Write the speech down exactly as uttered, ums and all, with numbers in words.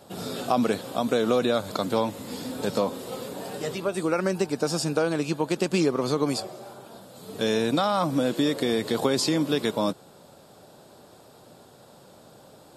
Hambre, hambre de gloria, campeón, de todo. Y a ti particularmente, que estás asentado en el equipo, ¿qué te pide el profesor Comiso? Eh, nada, me pide que, que juegue simple, que cuando